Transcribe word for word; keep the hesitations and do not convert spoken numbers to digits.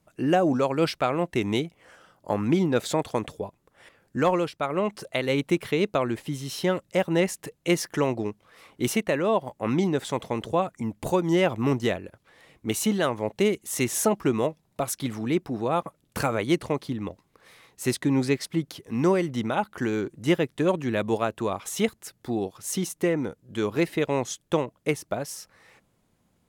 là où l'horloge parlante est née, en mille neuf cent trente-trois. L'horloge parlante, elle a été créée par le physicien Ernest Esclangon. Et c'est alors, en mille neuf cent trente-trois, une première mondiale. Mais s'il l'a inventée, c'est simplement parce qu'il voulait pouvoir travailler tranquillement. C'est ce que nous explique Noël Dimarc, le directeur du laboratoire C I R T pour Système de référence temps-espace.